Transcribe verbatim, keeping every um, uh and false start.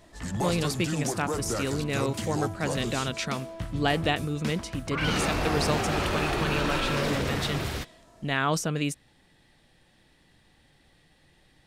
Well, you know, speaking of Stop the Steal, we know former President Donald Trump led that movement. He didn't accept the results of the twenty twenty election, as we mentioned. Now, some of these